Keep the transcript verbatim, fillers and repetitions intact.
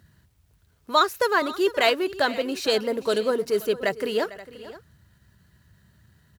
వాస్తవానికి private company షేర్లను కొనుగోలు చేసే ప్రక్రియ